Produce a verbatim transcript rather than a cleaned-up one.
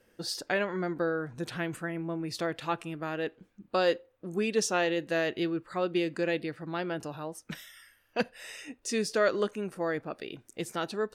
I don't remember the time frame when we started talking about it, but we decided that it would probably be a good idea for my mental health to start looking for a puppy. It's not to